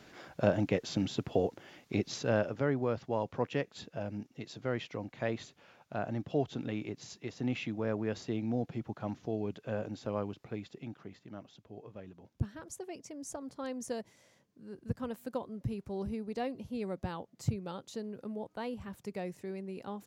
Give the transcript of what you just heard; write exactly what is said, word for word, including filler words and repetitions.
uh, and get some support. It's uh, a very worthwhile project. Um, it's a very strong case, uh, and importantly, it's it's an issue where we are seeing more people come forward, uh, and so I was pleased to increase the amount of support available. Perhaps the victims sometimes are the, the kind of forgotten people who we don't hear about too much, and, and what they have to go through in the aftermath